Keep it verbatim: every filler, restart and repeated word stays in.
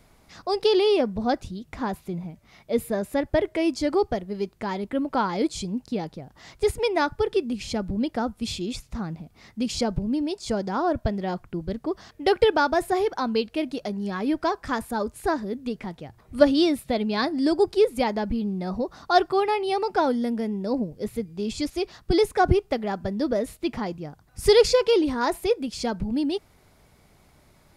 उनके लिए यह बहुत ही खास दिन है। इस अवसर पर कई जगहों पर विविध कार्यक्रमों का आयोजन किया गया, जिसमें नागपुर की दीक्षा भूमि का विशेष स्थान है। दीक्षा भूमि में चौदह और पंद्रह अक्टूबर को डॉक्टर बाबा साहेब आम्बेडकर के अनुयायियों का खासा उत्साह देखा गया। वहीं इस दरमियान लोगों की ज्यादा भीड़ न हो और कोरोना नियमों का उल्लंघन न हो, इस उद्देश्य से पुलिस का भी तगड़ा बंदोबस्त दिखाई दिया। सुरक्षा के लिहाज से दीक्षा भूमि में